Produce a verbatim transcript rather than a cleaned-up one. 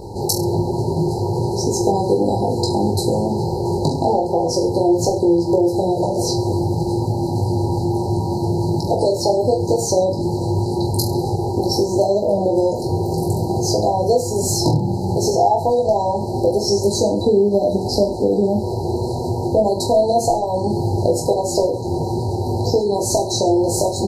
She's gonna give me a hard time too. I like how it's again, it's like you use both hands. Okay, so I hit this up. This is the other end of it. So now this is this is halfway down, but this is the shampoo that hooks up right here. When I turn this on, it's gonna start creating a suction. The suction